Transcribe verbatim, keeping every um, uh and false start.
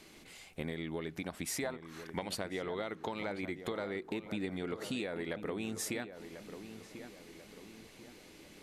En el boletín oficial vamos a dialogar con la directora de epidemiología de la provincia,